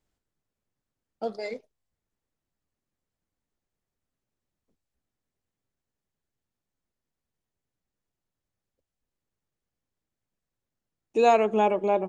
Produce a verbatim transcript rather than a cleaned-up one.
Ok. Claro, claro, claro.